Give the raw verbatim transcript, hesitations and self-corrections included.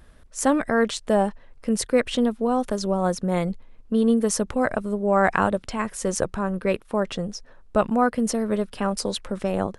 Some urged the conscription of wealth as well as men, meaning the support of the war out of taxes upon great fortunes, but more conservative counsels prevailed.